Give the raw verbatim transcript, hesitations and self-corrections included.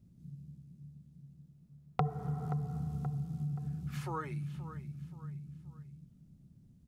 Free. Free.